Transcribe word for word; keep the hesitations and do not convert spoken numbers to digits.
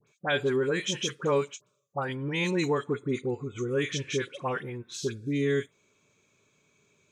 As a relationship coach, I mainly work with people whose relationships are in severe